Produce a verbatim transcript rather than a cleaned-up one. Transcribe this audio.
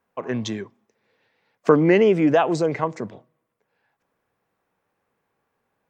out and do. For many of you, that was uncomfortable.